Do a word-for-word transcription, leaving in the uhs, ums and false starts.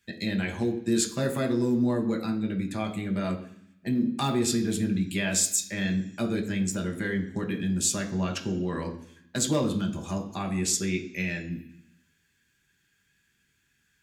And I hope this clarified a little more what I'm going to be talking about. And obviously there's going to be guests and other things that are very important in the psychological world, as well as mental health, obviously. And